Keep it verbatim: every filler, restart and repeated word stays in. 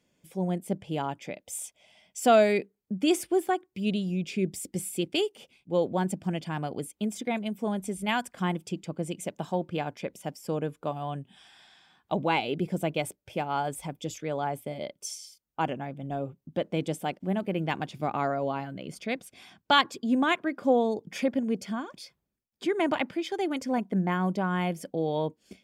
influencer P R trips. So this was like beauty YouTube specific. Well, once upon a time it was Instagram influencers. Now it's kind of TikTokers, except the whole P R trips have sort of gone away because I guess P Rs have just realized that, I don't even know, but they're just like, we're not getting that much of an R O I on these trips. But you might recall Trippin' with Tarte. Do you remember? I'm pretty sure they went to like the Maldives or